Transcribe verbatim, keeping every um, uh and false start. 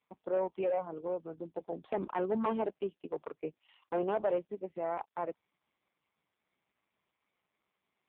propias, algo de pronto un poco, o sea, algo más artístico, porque a mí no me parece que sea arte